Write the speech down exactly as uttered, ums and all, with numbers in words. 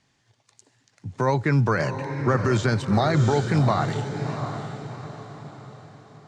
Broken bread represents my broken body.